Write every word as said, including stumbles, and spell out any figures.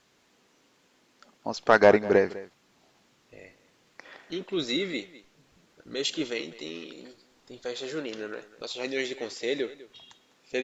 Vamos pagar em breve. É. Inclusive, mês que vem tem, tem festa junina, né? Nossas reuniões de conselho,